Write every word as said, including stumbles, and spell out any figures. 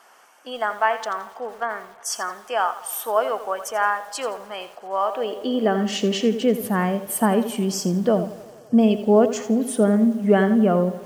伊朗外长顾问强调，所有国家就美国对伊朗实施制裁采取行动。美国储存原油